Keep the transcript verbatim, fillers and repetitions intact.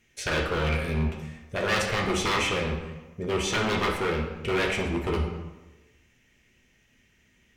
cycle. And that last conversation, I mean, there's so many different directions we could have